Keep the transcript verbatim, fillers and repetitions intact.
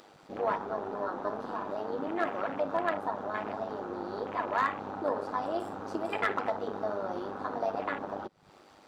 ปวดหน่วงๆตรงแขนอะไรนี้นิดหน่อยแต่มันเป็นแค่วันสองวันอะไรอย่างนี้แต่ว่าหนูใช้ชีวิตได้ตามปกติเลยทำอะไรได้ตามปกติ